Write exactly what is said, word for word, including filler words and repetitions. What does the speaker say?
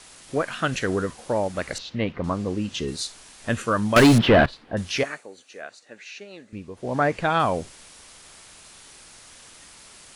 What hunter would have crawled like a snake among the leeches, and for a muddy jest, a jackal's jest, have shamed me before my cow?